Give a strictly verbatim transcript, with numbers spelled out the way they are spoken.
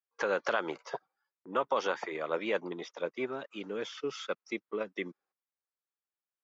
Acte de tràmit: no posa fi a la via administrativa i no és susceptible d'impugnació.